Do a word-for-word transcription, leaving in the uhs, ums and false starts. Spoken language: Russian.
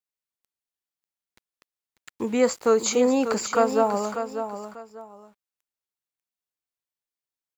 бестолочи ника сказала